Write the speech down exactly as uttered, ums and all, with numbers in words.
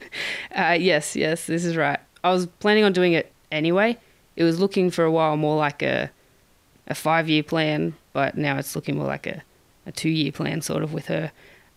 uh, yes, yes, this is right. I was planning on doing it anyway. It was looking for a while more like a a five-year plan, but now it's looking more like a, a two-year plan sort of with her.